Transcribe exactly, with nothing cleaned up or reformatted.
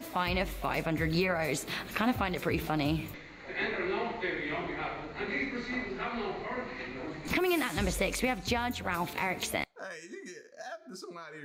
fine of five hundred euros. I kind of find it pretty funny. Coming in at number six, we have Judge Ralph Erickson. Hey, you get after somebody